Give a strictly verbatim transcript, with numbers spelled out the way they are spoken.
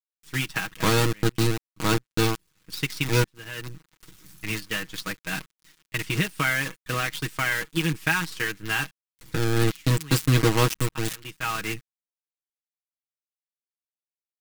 three tap damage. sixteen to the head, and he's dead just like that. And if you hit fire it, it'll actually fire even faster than that. Uh, lethality.